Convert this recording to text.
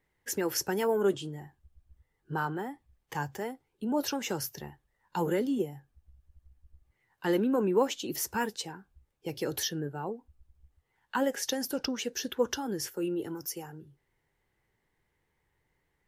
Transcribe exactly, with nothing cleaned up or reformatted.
Miał wspaniałą rodzinę. Mamę, tatę i młodszą siostrę, Aurelię. Ale mimo miłości i wsparcia, jakie otrzymywał, Alex często czuł się przytłoczony swoimi emocjami.